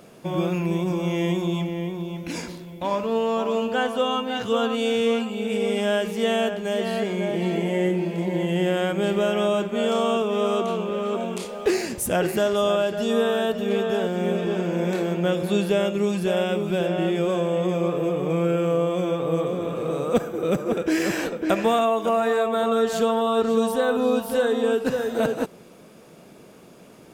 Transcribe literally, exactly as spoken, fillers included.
کنیم آروم آروم غذا میخوری اذیت نشین همه برات میاد سرسلامتی بهت میدم مخصوصا روز اولی اما آقای من و شما روزه بود سید